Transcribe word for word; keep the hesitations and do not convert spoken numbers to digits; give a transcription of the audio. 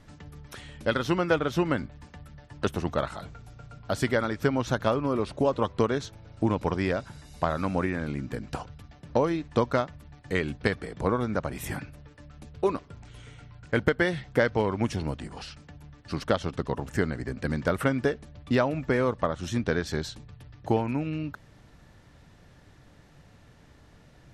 El resumen del resumen. Esto es un carajal. Así que analicemos a cada uno de los cuatro actores, uno por día, para no morir en el intento. Hoy toca el Pepe, por orden de aparición. uno. El Pepe cae por muchos motivos. Sus casos de corrupción evidentemente al frente y aún peor para sus intereses, con un